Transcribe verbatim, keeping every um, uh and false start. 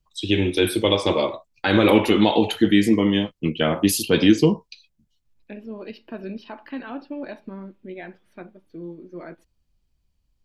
zu jedem selbst überlassen, aber einmal Auto, immer Auto gewesen bei mir. Und ja, wie ist es bei dir so? Also ich persönlich habe kein Auto. Erstmal mega interessant, was du so als